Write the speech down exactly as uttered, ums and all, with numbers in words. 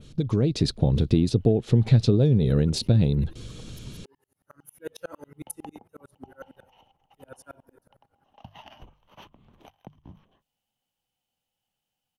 The greatest quantities are bought from Catalonia in Spain.